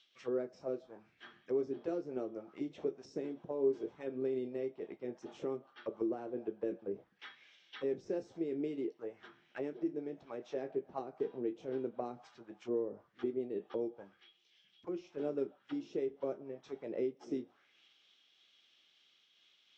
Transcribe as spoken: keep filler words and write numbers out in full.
her ex-husband. There was a dozen of them, each with the same pose of him leaning naked against the trunk of a lavender Bentley. They obsessed me immediately. I emptied them into my jacket pocket and returned the box to the drawer, leaving it open. Pushed another V-shaped button and took an eight-seat